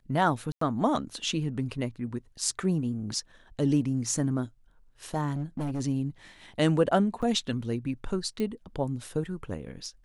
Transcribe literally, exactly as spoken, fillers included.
Now, for some months, she had been connected with Screenings, a leading cinema fan magazine, and would unquestionably be posted upon the photo players.